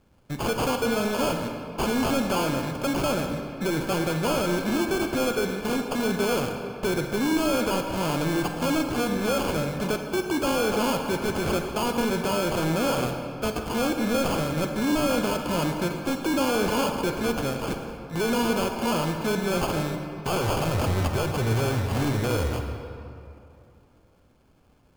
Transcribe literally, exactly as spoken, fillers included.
Put something on one. Choose your diamond and play it. Then find the one you can put it close to your door. Go to Blue Wire dot com and use promo code WILSON to get fifty dollars off if it is a five hundred dollars or more. That's code WILSON at Blue Wire dot com for fifty dollars off your purchase. Blue Wire dot com, code WILSON. I